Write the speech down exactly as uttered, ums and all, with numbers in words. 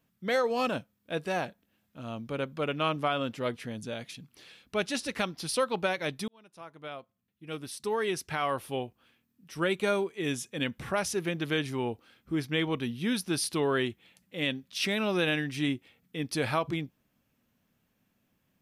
marijuana at that. Um, but a, but a nonviolent drug transaction. But just to come to circle back, I do want to talk about, you know, the story is powerful. Draco is an impressive individual who has been able to use this story and channel that energy into helping